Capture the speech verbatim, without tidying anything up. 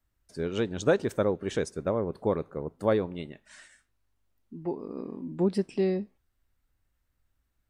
Женя, ждать ли второго пришествия? Давай вот коротко, вот твое мнение. Б- будет ли...